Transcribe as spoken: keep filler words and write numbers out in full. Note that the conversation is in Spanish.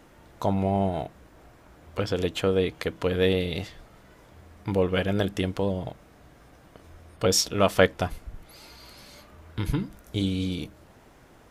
como pues el hecho de que puede volver en el tiempo pues lo afecta. Uh-huh. Y